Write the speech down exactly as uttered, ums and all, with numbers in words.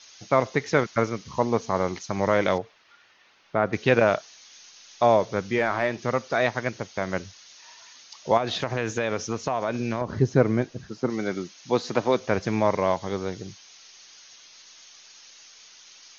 تعرف تكسب انت لازم تخلص على الساموراي الاول. بعد كده اه ببيع هينتربت اي حاجه انت بتعملها. وقعد يشرح لي ازاي، بس ده صعب. قال لي ان هو خسر من خسر من البوس ده فوق ال ثلاثين مره او حاجه زي كده.